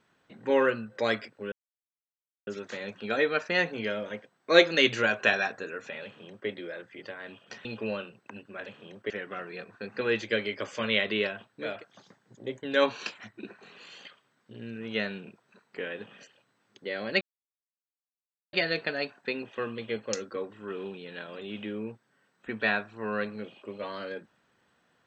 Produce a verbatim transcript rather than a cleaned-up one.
Warren, like, was a Fanakin Go. Even a Fanakin Go, like, like when they draft that after their Fanakin, they do that a few times. I think one, I think you favorite part of it. Go just go get a funny idea. Yeah. Nick, no. Again, good. Yeah, when it get a connect thing for make it gonna go through, you know, and you do feel bad for it go on.